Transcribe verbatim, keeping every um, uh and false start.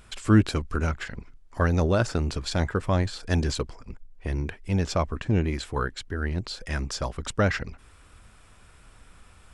fruits of production are in the lessons of sacrifice and discipline, and in its opportunities for experience and self-expression.